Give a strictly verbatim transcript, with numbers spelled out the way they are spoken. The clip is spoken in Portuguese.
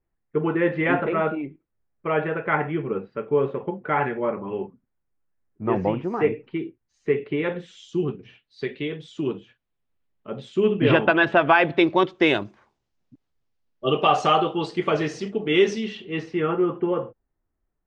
Eu mudei a dieta pra, pra dieta carnívora, sacou? Eu só como carne agora, maluco. E, Não, bom assim, demais. sequei, sequei absurdos. Sequei absurdos. Absurdo mesmo. Já tá nessa vibe tem quanto tempo? Ano passado eu consegui fazer cinco meses. Esse ano eu tô